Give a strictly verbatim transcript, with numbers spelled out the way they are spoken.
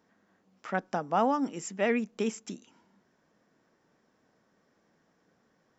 Prata Bawang is very tasty